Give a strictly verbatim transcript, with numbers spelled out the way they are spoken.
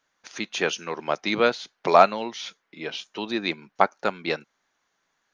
Fitxes normatives, plànols i estudi d'impacte ambiental.